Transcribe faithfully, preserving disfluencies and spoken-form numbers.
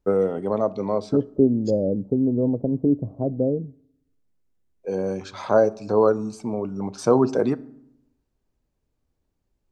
آه، جمال عبد الناصر. شفت ال- الفيلم اللي هو ما كان فيه شحات باين؟ آه، شحات اللي هو اللي اسمه المتسول تقريبا.